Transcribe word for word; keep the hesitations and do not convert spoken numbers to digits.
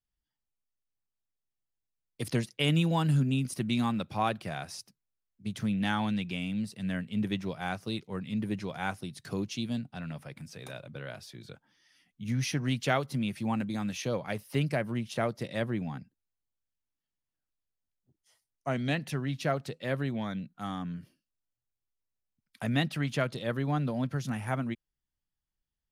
If there's anyone who needs to be on the podcast between now and the games, and they're an individual athlete or an individual athlete's coach even, I don't know if I can say that. I better ask Souza. You should reach out to me if you want to be on the show. I think I've reached out to everyone. I meant to reach out to everyone. Um, I meant to reach out to everyone. The only person I haven't reached